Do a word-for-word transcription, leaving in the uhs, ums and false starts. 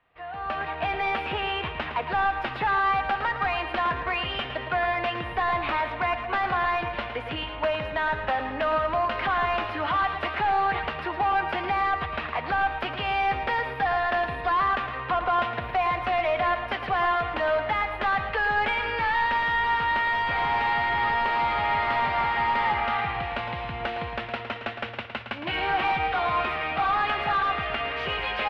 In this heat, I'd love to try, but my brain's not free. The burning sun has wrecked my mind. This heat wave's not the normal kind. Too hot to code, too warm to nap. I'd love to give the sun a slap. Pump up the fan, turn it up to twelve. No, that's not good enough. New headphones, volume tops, cheesy